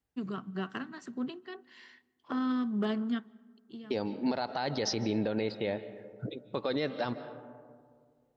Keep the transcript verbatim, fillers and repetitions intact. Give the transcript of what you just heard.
Juga enggak, karena nasi kuning kan, eee, banyak yang Ya merata aja sih di Indonesia. Pokoknya tam